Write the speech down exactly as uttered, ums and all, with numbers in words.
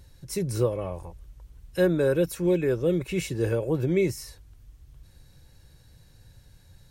ad tt-id-ẓreɣ, ammer ad twaliḍ amek i cedhaɣ udem-is.